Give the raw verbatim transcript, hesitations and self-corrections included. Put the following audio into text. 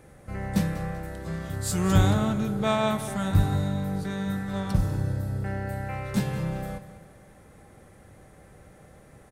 Surrounded by friends and love.